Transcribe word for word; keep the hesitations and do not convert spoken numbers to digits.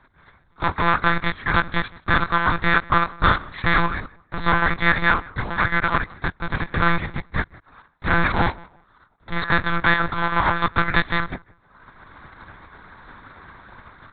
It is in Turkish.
Kapılardan geçiyorum, geçtikleri zaman diğer tarafta şey oluyor. O zaman geri geldim, ona göre hareket etmesi öyle gittim. Yani o izlediğimde yazımını anlatabileceğim